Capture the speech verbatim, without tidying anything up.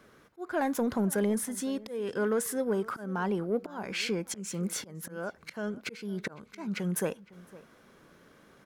乌克兰总统泽连斯基对俄罗斯围困马里乌波尔市进行谴责，称这是一种战争罪。